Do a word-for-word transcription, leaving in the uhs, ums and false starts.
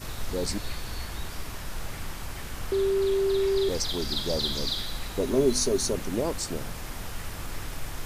That's, that's with the government. But let me say something else now.